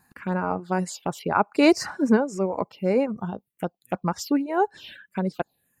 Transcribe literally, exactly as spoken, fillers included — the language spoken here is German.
keiner weiß, was hier abgeht, ne? So, okay, was was machst du hier? Kann ich was